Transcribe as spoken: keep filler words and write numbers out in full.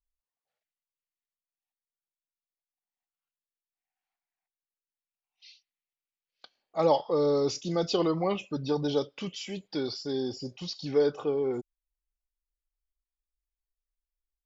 Alors, euh, ce qui m'attire le moins, je peux te dire déjà tout de suite, euh, c'est c'est tout ce qui va être euh,